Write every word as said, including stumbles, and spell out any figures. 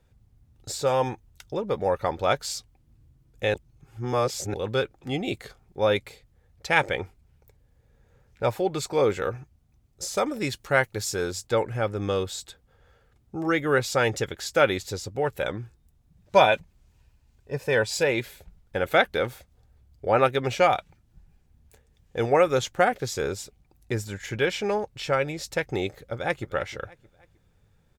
some a little bit more complex, and must a little bit unique, like tapping. Now, full disclosure, some of these practices don't have the most rigorous scientific studies to support them, but if they are safe and effective, why not give them a shot? And one of those practices is the traditional Chinese technique of acupressure.